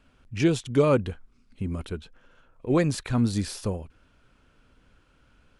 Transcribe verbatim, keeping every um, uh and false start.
"Just God," he muttered. "Whence comes this thought?"